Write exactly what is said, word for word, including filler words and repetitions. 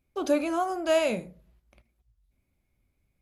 또 되긴 하는데,